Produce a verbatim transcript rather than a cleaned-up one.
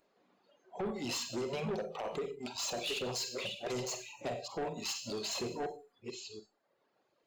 Who is winning the public perceptions campaigns and who is losing it?